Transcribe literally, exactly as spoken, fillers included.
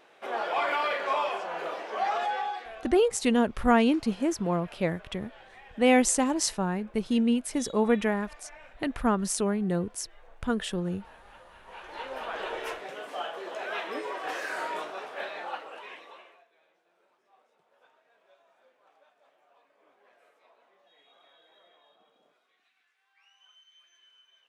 The banks do not pry into his moral character. They are satisfied that he meets his overdrafts and promissory notes punctually.